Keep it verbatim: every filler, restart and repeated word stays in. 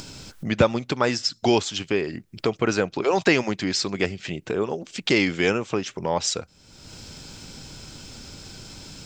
Me dá muito mais gosto de ver ele. Então, por exemplo, eu não tenho muito isso no Guerra Infinita. Eu não fiquei vendo e falei, tipo, nossa.